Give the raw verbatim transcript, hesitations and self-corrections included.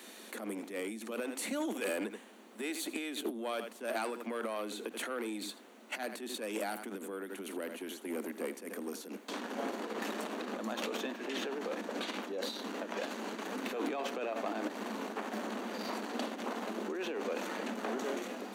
coming days. But until then, this is what uh, Alec Murdaugh's attorneys had to say after the verdict was read just the other day. Take a listen. Am I supposed to introduce everybody? Yes. Okay. So y'all spread out behind me. Where is everybody? Everybody.